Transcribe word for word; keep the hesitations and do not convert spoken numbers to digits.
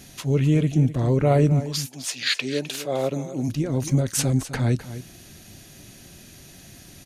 vorherigen Baureihen mussten sie stehend fahren, um die Aufmerksamkeit